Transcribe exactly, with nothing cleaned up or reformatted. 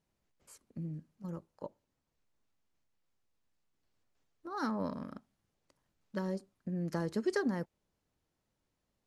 うん、モロッコ。まあ、大、うん、大丈夫じゃない。